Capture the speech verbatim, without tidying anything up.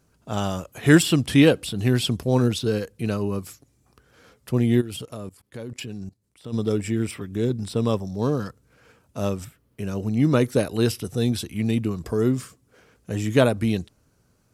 Uh, here's some tips and here's some pointers that, you know, of twenty years of coaching, some of those years were good and some of them weren't, of, you know, when you make that list of things that you need to improve, as you got to be in,